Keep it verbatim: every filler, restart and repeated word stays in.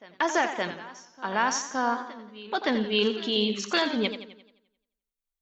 A zatem Alaska, potem wilki, względnie